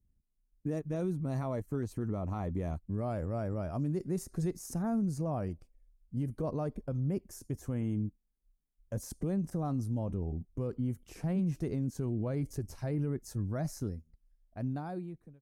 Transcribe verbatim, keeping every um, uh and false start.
That that was my, how I first heard about Hive, yeah. Right, right, right. I mean, this, because it sounds like you've got like a mix between a Splinterlands model, but you've changed it into a way to tailor it to wrestling. And now you can...